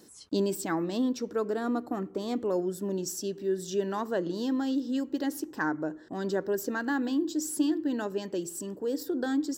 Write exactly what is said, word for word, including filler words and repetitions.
Inicialmente, o programa contempla os municípios de Nova Lima e Rio Piracicaba, onde aproximadamente cento e noventa e cinco estudantes